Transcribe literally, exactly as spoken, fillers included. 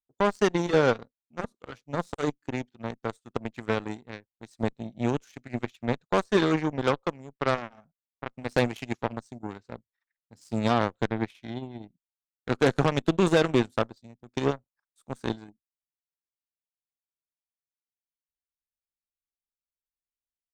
Qual seria, não acho que não só em cripto, né, então se tu também tiver ali, eh, conhecimento em em outros tipos de investimento, qual seria hoje o melhor caminho para pra começar a investir de forma segura, sabe? Assim, ah, eu quero investir eu quero realmente tudo do zero mesmo, sabe, assim, então eu queria os conselhos aí.